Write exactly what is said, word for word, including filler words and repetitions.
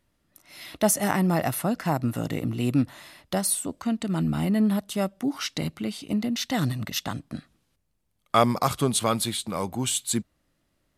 Dass er einmal Erfolg haben würde im Leben, das, so könnte man meinen, hat ja buchstäblich in den Sternen gestanden. Am achtundzwanzigsten August